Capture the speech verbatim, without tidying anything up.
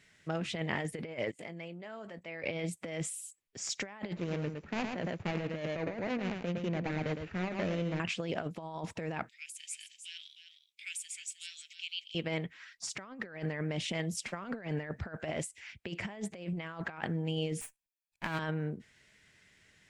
motion as it is. And they know that there is this strategy in the process as part of it, but what they're not thinking about is how they naturally evolve through that process as well, process as well of getting even stronger in their mission, stronger in their purpose, because they've now gotten these um,